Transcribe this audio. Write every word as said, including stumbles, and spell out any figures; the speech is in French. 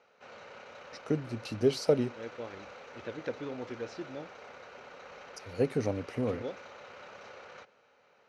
Que des petits déj salés. Ouais, pareil. Et t'as vu que t'as plus de remontée d'acide, non? C'est vrai que j'en ai plus, Tu ouais. vois?